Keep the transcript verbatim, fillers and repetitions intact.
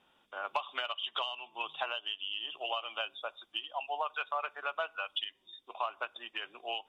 baxmayaraq ki, qanun bunu tələb edir, onların vəzifəsidir. Amma onlar cəsarət eləməzlər ki, müxalifət liderini o